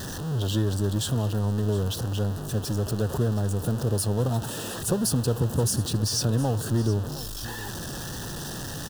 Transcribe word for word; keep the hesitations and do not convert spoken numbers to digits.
že žiješ s Ježišom a že ho miluješ. Takže ja ti za to ďakujem aj za tento rozhovor a chcel by som ťa poprosiť, či by si sa nemohol chvíľu